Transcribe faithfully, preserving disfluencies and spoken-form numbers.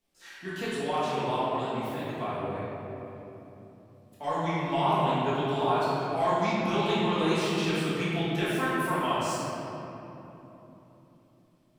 Your kids watching a lot will let me think, by the way. Are we modeling biblical lives? Are we building relationships with people different from us?